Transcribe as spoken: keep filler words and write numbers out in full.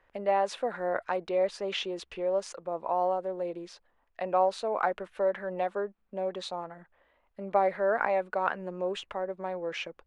And as for her, I dare say she is peerless above all other ladies, and also I preferred her never no dishonor, and by her I have gotten the most part of my worship.